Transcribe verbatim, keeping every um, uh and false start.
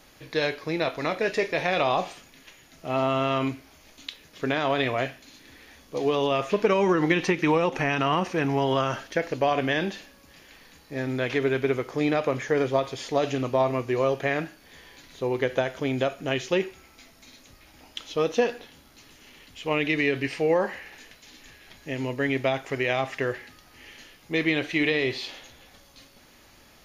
Uh, clean up. We're not going to take the head off, um, for now anyway, but we'll uh, flip it over and we're going to take the oil pan off and we'll uh, check the bottom end and uh, give it a bit of a clean up. I'm sure there's lots of sludge in the bottom of the oil pan, so we'll get that cleaned up nicely. So that's it. Just want to give you a before and we'll bring you back for the after, maybe in a few days.